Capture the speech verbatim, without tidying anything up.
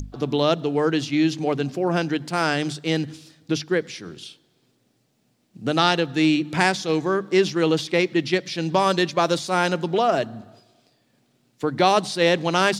the blood. The word is used more than four hundred times in the Scriptures. The night of the Passover, Israel escaped Egyptian bondage by the sign of the blood. For God said, when I